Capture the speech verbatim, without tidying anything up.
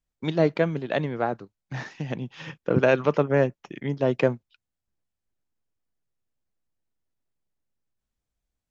مين اللي هيكمل الانمي بعده؟ يعني طب لا، البطل مات، مين اللي هيكمل؟